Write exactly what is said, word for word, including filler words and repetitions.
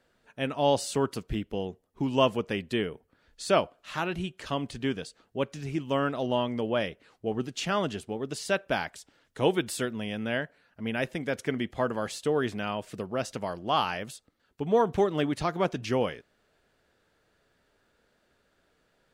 and all sorts of people who love what they do. So how did he come to do this? What did he learn along the way? What were the challenges? What were the setbacks? COVID's certainly in there. I mean, I think that's going to be part of our stories now for the rest of our lives. But more importantly, we talk about the joy.